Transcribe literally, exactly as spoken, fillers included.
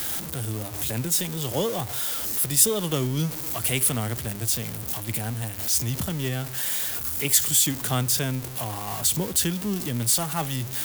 der hedder Plantetingets Rødder. Fordi sidder du derude og kan ikke få nok af Plantetinget, og vil gerne have snigpremiere, eksklusivt content og små tilbud, jamen så har vi